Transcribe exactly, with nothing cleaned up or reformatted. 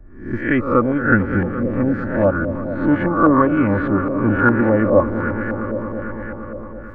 Kate suddenly heard things and spluttering. Sushin already answered and turned away abruptly.